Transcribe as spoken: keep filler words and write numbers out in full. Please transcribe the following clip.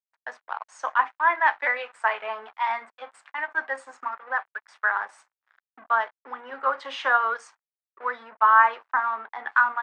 as well. So I find that very exciting, and it's kind of the business model that works for us. But when you go to shows where you buy from an online